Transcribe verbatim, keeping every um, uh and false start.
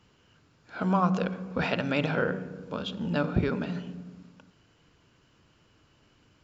Her mother, who had made her, was no human.